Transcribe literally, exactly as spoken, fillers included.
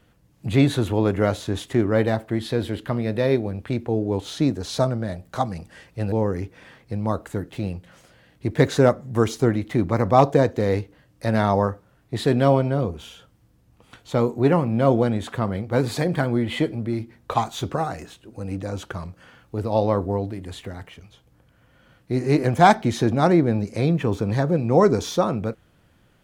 Jesus will address this too, right after he says there's coming a day when people will see the Son of Man coming in glory in Mark thirteen. He picks it up, verse thirty-two. But about that day and hour, he said, no one knows. So we don't know when he's coming, but at the same time, we shouldn't be caught surprised when he does come with all our worldly distractions. In fact, he says, not even the angels in heaven, nor the Son, but